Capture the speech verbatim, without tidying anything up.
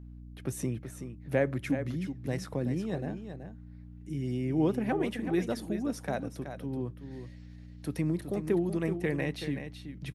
Tipo assim, tipo assim verbo to verbo be, to be na escolinha, na escolinha né? né? E o outro é realmente o inglês das ruas, cara. Tu, tu, tu, tu tem muito tu conteúdo, tem muito conteúdo na internet, na internet de